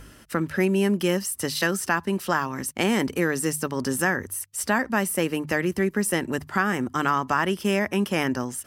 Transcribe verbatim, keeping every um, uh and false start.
From premium gifts to show-stopping flowers and irresistible desserts, start by saving thirty-three percent with Prime on all body care and candles.